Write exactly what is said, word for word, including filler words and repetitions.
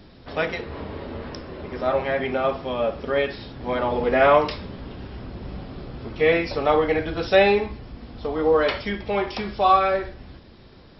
Like it because I don't have enough uh, threads going all the way down. Okay, so now we're going to do the same. So we were at two point two five.